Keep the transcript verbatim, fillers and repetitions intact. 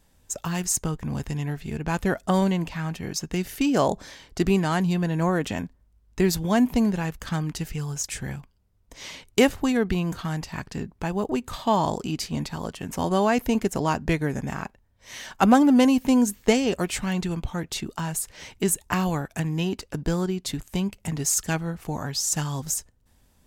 I've spoken with and interviewed about their own encounters that they feel to be non-human in origin, there's one thing that I've come to feel is true. If we are being contacted by what we call E T intelligence, although I think it's a lot bigger than that, among the many things they are trying to impart to us is our innate ability to think and discover for ourselves.